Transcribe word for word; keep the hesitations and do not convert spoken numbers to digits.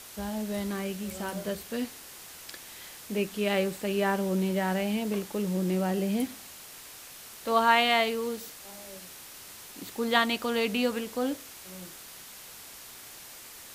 सारा बहन आएगी सात दस पे। देखिए आयुष तैयार होने जा रहे हैं, बिल्कुल होने वाले हैं। तो हाय आयुष, स्कूल जाने को रेडी हो बिल्कुल?